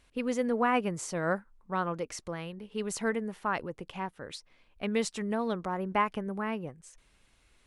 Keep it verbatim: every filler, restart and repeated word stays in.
"He was in the wagon, sir," Ronald explained. "He was hurt in the fight with the Kaffirs, and Mister Nolan brought him back in the wagons."